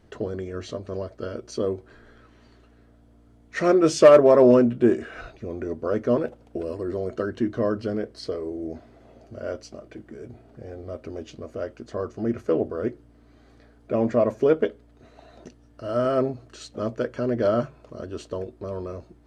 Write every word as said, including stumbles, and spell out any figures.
twenty or something like that. So trying to decide what I wanted to do. Do you want to do a break on it? Well, there's only thirty-two cards in it, so that's not too good. And not to mention the fact it's hard for me to fill a break. Don't try to flip it. I'm just not that kind of guy. I just don't, I don't know.